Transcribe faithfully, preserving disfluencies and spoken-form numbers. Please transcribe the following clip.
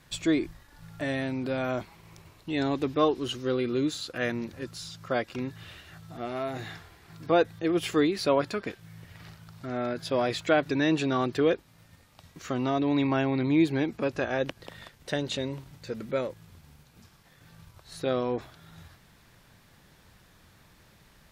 street, and uh, you know, the belt was really loose and it's cracking, uh, but it was free, so I took it. Uh, so I strapped an engine onto it for not only my own amusement, but to add tension to the belt. So